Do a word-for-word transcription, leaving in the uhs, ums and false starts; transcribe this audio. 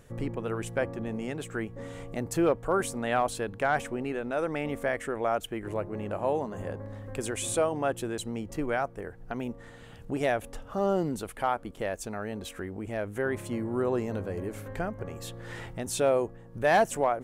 people that are respected in the industry, and to a person they all said, gosh, we need another manufacturer of loudspeakers like we need a hole in the head, because there's so much of this Me Too out there. I mean, we have tons of copycats in our industry. We have very few really innovative companies. And so that's why